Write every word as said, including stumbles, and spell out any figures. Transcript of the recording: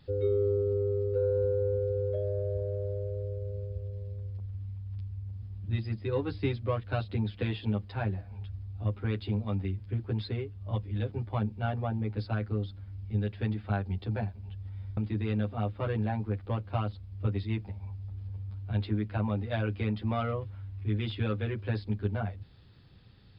This is the overseas broadcasting station of Thailand, operating on the frequency of eleven point nine one megacycles in the twenty-five meter band. Come to the end of our foreign language broadcast for this evening. Until we come on the air again tomorrow, we wish you a very pleasant good night.